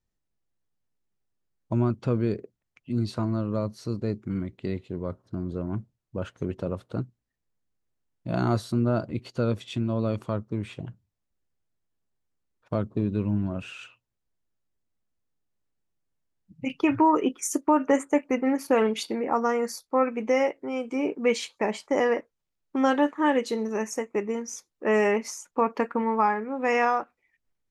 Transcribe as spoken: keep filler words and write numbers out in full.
Ama tabii insanları rahatsız da etmemek gerekir baktığın zaman başka bir taraftan. Yani aslında iki taraf için de olay farklı bir şey. Farklı bir durum var. Peki bu iki spor desteklediğini söylemiştim. Bir Alanya Spor, bir de neydi? Beşiktaş'tı. Evet. Bunların haricinde desteklediğin e, spor takımı var mı? Veya